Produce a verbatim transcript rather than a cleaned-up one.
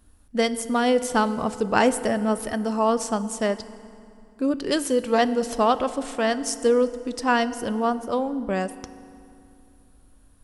Then smiled some of the bystanders, and the hall son said, "Good is it when the thought of a friend stirreth betimes in one's own breast."